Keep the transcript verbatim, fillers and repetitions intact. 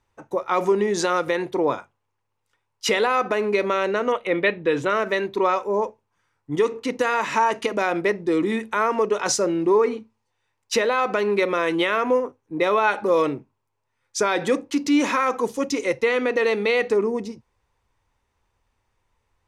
ko avenue Jean vingt-trois cela bange ma nano e bedde Jean vingt-trois o njokkita ha keba bedde rue Amadou Assane Ndoye cela bange ma nyamo ndewa don sa jokkiti ha ko foti e temedere meteruji